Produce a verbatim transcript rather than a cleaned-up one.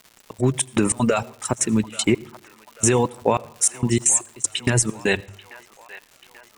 Route de Vanda, tracé modifié, zéro trois, cent dix Espinasse-Vauzelles.